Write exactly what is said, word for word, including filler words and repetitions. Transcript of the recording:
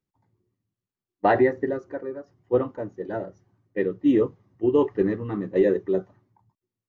Varias de las carreras fueron canceladas, pero Tio pudo obtener una medalla de plata.